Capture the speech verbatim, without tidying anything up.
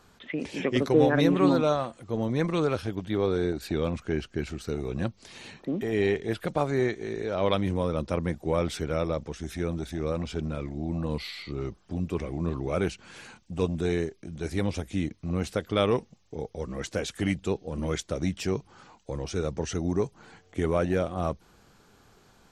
Sí, yo creo y como que miembro mismo... de la como miembro de la ejecutiva de Ciudadanos, que es que es usted, Begoña, ¿sí? eh, ¿es capaz de eh, ahora mismo adelantarme cuál será la posición de Ciudadanos en algunos eh, puntos, algunos lugares donde, decíamos aquí, no está claro, o, o no está escrito, o no está dicho, o no se da por seguro, que vaya a